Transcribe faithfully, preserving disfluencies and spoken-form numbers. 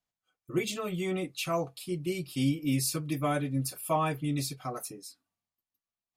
The regional unit Chalkidiki is subdivided into five municipalities.